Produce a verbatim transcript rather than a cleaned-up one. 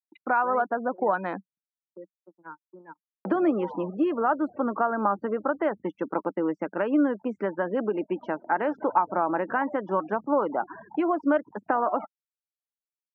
правила та закони. До нинішніх дій владу спонукали масові протести, що прокотилися країною після загибелі під час арешту афроамериканця Джорджа Флойда. Його смерть стала